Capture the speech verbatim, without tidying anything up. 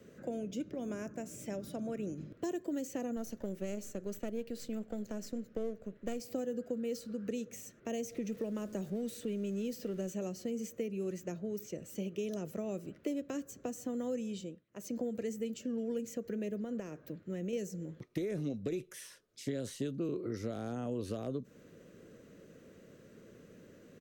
com o diplomata Celso Amorim. Para começar a nossa conversa, gostaria que o senhor contasse um pouco da história do começo do BRICS. Parece que o diplomata russo e ministro das Relações Exteriores da Rússia, Sergei Lavrov, teve participação na origem, assim como o presidente Lula em seu primeiro mandato, não é mesmo? O termo BRICS tinha sido já usado